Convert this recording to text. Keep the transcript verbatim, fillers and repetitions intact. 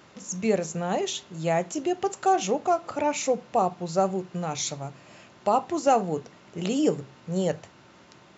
Сбер, знаешь, я тебе подскажу, как хорошо папу зовут нашего. Папу зовут Лил, нет.